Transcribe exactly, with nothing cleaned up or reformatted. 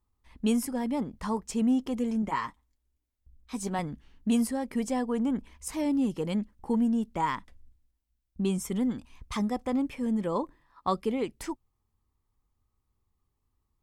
민수가 하면 더욱 재미있게 들린다. 하지만 민수와 교제하고 있는 서연이에게는 고민이 있다. 민수는 반갑다는 표현으로 어깨를 툭